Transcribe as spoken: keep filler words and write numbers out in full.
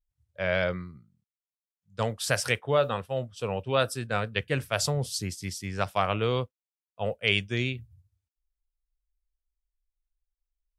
Euh, donc, ça serait quoi, dans le fond, selon toi, dans, de quelle façon ces, ces, ces affaires-là ont aidé